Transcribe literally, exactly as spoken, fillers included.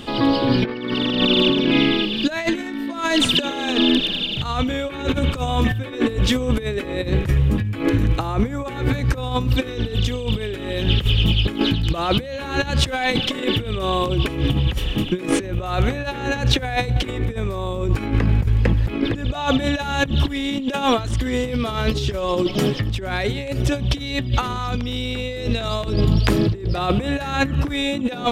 Lady Feinstein, I'm you want to come feel the jubilee. I'm you want to come feel the jubilee. Babylon I try to keep him out. We say Babylon I try to keep him out. The Babylon queendom a scream and shout, trying to keep Amin out. The Babylon queendom